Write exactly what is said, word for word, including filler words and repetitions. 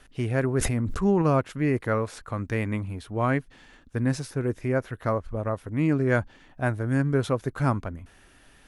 He had with him two large vehicles containing his wife, the necessary theatrical paraphernalia, and the members of the company.